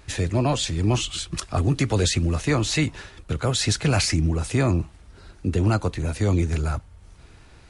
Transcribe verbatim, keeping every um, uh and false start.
Dice, no, no, seguimos algún tipo de simulación, sí, pero claro, si es que la simulación de una cotización y de la